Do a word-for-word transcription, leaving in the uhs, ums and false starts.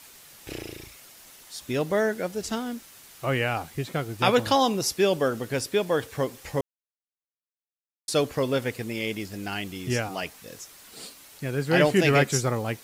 Spielberg of the time? Oh, yeah. Hitchcock was I would call him the Spielberg because Spielberg's pro, pro, so prolific in the eighties and nineties yeah. like this. Yeah, there's very few directors that are like